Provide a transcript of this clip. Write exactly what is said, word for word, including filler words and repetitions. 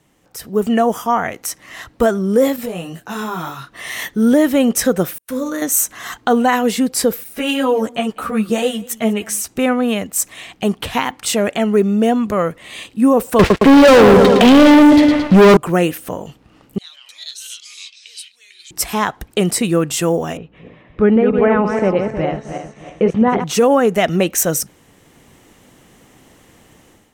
with no heart, but living, ah, living to the fullest allows you to feel and create and experience and capture and remember you are fulfilled and you're grateful. Now this is where you tap into your joy. Brené Brown said it best. It's not joy that makes us